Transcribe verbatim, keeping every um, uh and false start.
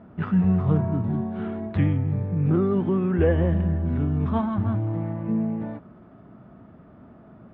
Tu me relèveras.